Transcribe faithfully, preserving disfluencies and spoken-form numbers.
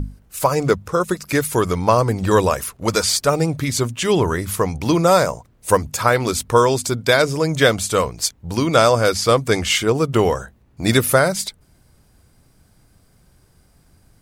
Find the perfect gift for the mom in your life with a stunning piece of jewelry from Blue Nile. From timeless pearls to dazzling gemstones, Blue Nile has something she'll adore. Need it fast?